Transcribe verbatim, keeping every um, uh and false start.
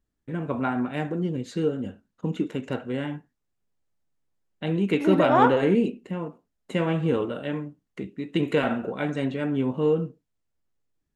Mấy năm gặp lại mà em vẫn như ngày xưa nhỉ, không chịu thành thật với anh. Anh nghĩ cái cơ Gì bản hồi nữa? đấy, theo theo anh hiểu là em cái, cái tình cảm của anh dành cho em nhiều hơn.